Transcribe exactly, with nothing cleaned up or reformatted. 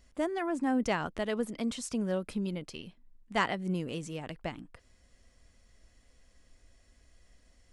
Then there was no doubt that it was an interesting little community, that of the New Asiatic Bank.